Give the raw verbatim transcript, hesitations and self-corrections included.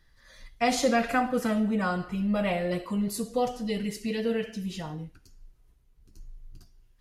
Esce dal campo sanguinante in barella e con il supporto del respiratore artificiale.